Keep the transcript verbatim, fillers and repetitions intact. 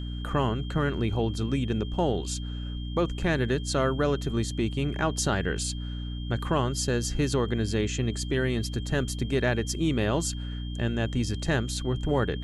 Macron currently holds a lead in the polls. Both candidates are, relatively speaking, outsiders. Macron says his organization experienced attempts to get at its emails and that these attempts were thwarted.